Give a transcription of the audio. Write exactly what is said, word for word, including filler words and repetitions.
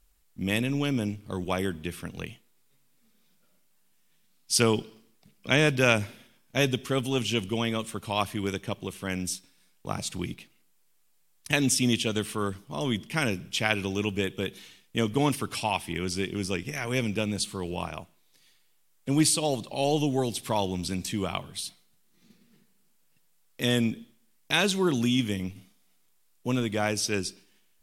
Men and women are wired differently. So I had uh, I had the privilege of going out for coffee with a couple of friends last week. Hadn't seen each other for, well, we kind of chatted a little bit, but, you know, going for coffee, it was it was like, yeah, we haven't done this for a while. And we solved all the world's problems in two hours. And as we're leaving, one of the guys says,